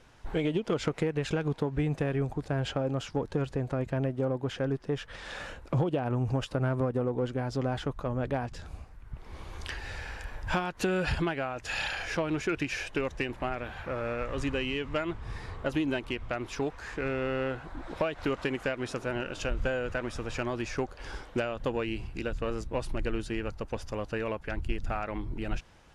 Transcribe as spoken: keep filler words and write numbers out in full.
Még egy utolsó kérdés, legutóbbi interjúnk után sajnos történt Ajkán egy gyalogos elütés. Hogy állunk mostanában a gyalogos gázolásokkal? Megállt? Hát megállt. Sajnos öt is történt már az idei évben. Ez mindenképpen sok. Ha egy történik, természetesen, természetesen az is sok, de a tavalyi, illetve az azt megelőző évek tapasztalatai alapján két-három ilyen